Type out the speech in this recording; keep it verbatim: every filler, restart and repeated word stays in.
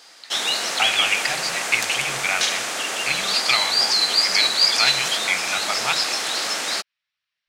Al radicarse en Río Grande, Ríos trabajó los primeros dos años en una farmacia.